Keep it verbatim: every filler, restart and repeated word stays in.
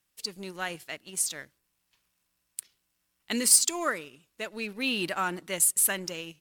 of new life at Easter. And the story that we read on this Sunday